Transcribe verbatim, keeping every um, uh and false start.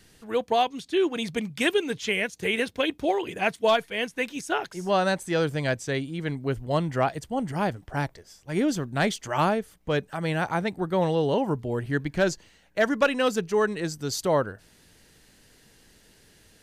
real problems too. When he's been given the chance, Tate has played poorly. That's why fans think he sucks. Well, and that's the other thing I'd say, even with one drive, it's one drive in practice. Like, it was a nice drive, but, I mean, I, I think we're going a little overboard here because everybody knows that Jordan is the starter.